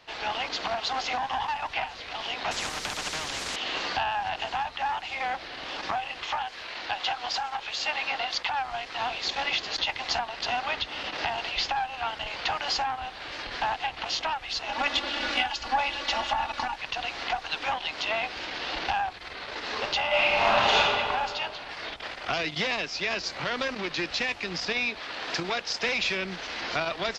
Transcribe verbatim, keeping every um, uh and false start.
Buildings, perhaps it was the old Ohio Gas building, but you remember the building. Uh, and I'm down here, right in front. Uh, General Sarnoff is sitting in his car right now. He's finished his chicken salad sandwich, and he started on a tuna salad uh, and pastrami sandwich. He has to wait until five o'clock until he can come in the building, Jay. Um, Jay, any questions? Uh, yes, yes. Herman, would you check and see to what station, uh, what